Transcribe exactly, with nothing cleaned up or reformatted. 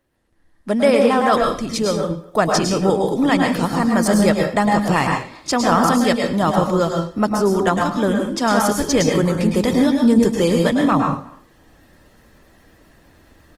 Vấn đề lao động, thị trường, quản trị nội bộ cũng là những khó khăn mà doanh nghiệp đang gặp phải. Trong đó doanh nghiệp nhỏ và vừa mặc dù đóng góp lớn cho sự phát triển của nền kinh tế đất nước nhưng thực tế vẫn mỏng.